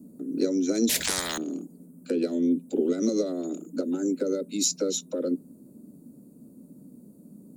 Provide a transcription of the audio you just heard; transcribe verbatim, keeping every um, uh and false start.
hi ha uns anys que, que hi ha un problema de, de manca de pistes per